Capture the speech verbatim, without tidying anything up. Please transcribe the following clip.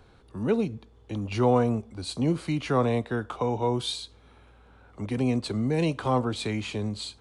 I'm really enjoying this new feature on Anchor, co-hosts. I'm getting into many conversations